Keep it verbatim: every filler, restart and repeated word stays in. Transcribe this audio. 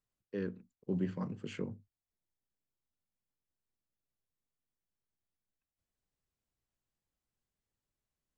it will be fun for sure.